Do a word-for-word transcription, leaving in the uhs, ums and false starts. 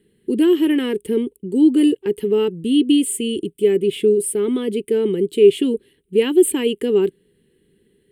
उदाहरणार्थं गूगल् अथवा B B C इत्यादिषु सामाजिक मञ्चेषु व्यावसायिकवार्ताः